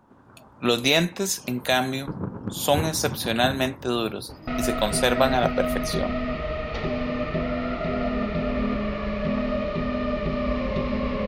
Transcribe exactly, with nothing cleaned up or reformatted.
Los dientes, en cambio, son excepcionalmente duros y se conservan a la perfección.